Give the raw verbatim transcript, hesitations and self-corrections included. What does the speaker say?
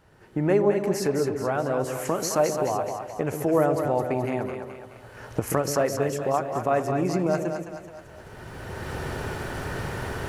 You may want to consider the Brownells front sight block in a four ounce ball peen hammer. The front sight bench block provides an easy method